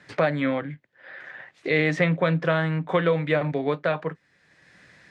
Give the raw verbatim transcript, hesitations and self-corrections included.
español. Eh, se encuentra en Colombia, en Bogotá, porque